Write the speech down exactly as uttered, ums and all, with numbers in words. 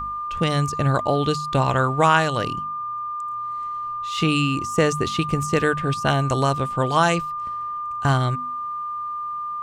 twins and her oldest daughter, Riley. She says that she considered her son the love of her life. Um,